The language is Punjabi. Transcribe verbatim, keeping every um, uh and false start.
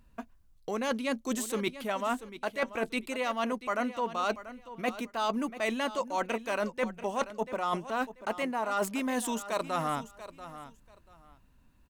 ਉਨ੍ਹਾਂ ਦੀਆਂ ਕੁੱਝ ਸਮੀਖਿਆਵਾਂ ਅਤੇ ਪ੍ਰਤੀਕਿਰਿਆਵਾਂ ਨੂੰ ਪੜ੍ਹਨ ਤੋਂ ਬਾਅਦ, ਮੈਂ ਕਿਤਾਬ ਨੂੰ ਪਹਿਲਾਂ ਤੋਂ ਆਰਡਰ ਕਰਨ 'ਤੇ ਬਹੁਤ ਉਪਰਾਮਤਾ ਅਤੇ ਨਾਰਾਜ਼ਗੀ ਮਹਿਸੂਸ ਕਰਦਾ ਹਾਂ।